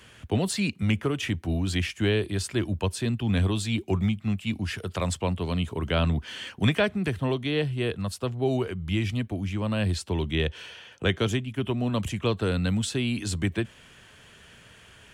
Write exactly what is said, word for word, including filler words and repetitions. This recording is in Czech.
Pomocí mikročipů zjišťuje, jestli u pacientů nehrozí odmítnutí už transplantovaných orgánů. Unikátní technologie je nadstavbou běžně používané histologie. Lékaři díky tomu například nemusí zbytečně